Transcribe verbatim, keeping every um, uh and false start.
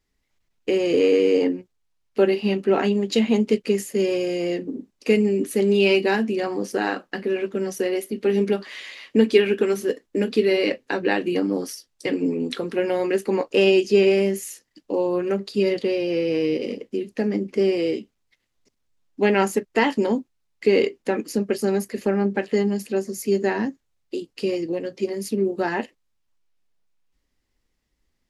Eh, por ejemplo, hay mucha gente que se, que n- se niega, digamos, a, a querer reconocer esto. Y, por ejemplo, no quiere reconocer, no quiere hablar, digamos, en- con pronombres como ellas, o no quiere directamente, bueno, aceptar, ¿no? Que tam- son personas que forman parte de nuestra sociedad y que, bueno, tienen su lugar.